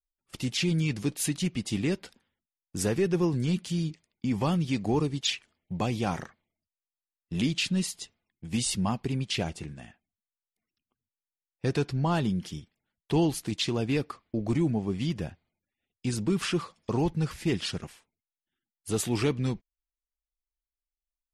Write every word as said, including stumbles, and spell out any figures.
В течение двадцати пяти лет заведовал некий Иван Егорович Бояр. Личность весьма примечательная. Этот маленький, толстый человек угрюмого вида из бывших ротных фельдшеров за служебную